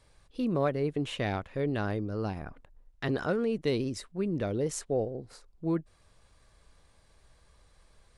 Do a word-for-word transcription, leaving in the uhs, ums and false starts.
He might even shout her name aloud, and only these windowless walls would